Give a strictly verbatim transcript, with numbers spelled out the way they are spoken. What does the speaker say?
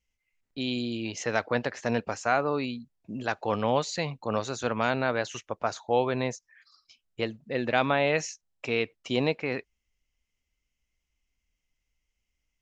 y se da cuenta que está en el pasado y la conoce, conoce a su hermana, ve a sus papás jóvenes y el, el drama es que tiene que